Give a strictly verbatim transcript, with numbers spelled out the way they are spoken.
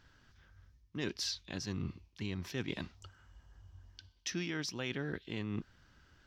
newts, as in the amphibian. Two years later, in